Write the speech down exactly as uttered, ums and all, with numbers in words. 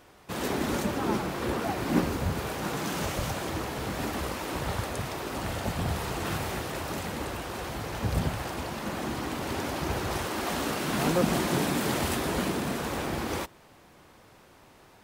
Anda